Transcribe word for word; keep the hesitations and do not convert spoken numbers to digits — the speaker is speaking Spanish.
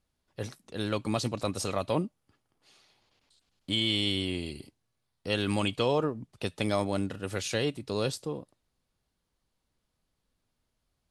El- el- lo que más importante es el ratón y el monitor que tenga buen refresh rate y todo esto.